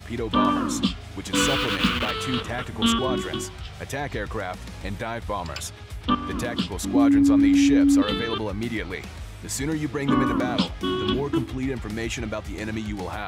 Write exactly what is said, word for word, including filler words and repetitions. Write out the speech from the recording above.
torpedo bombers, which is supplemented by two tactical squadrons, attack aircraft, and dive bombers. The tactical squadrons on these ships are available immediately. The sooner you bring them into battle, the more complete information about the enemy you will have.